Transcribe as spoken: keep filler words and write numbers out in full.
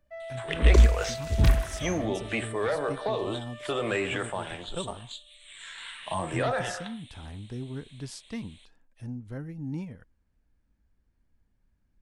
Ridiculous. You will be forever closed to the major financial science. On the other hand, at the same time, they were distinct and very near.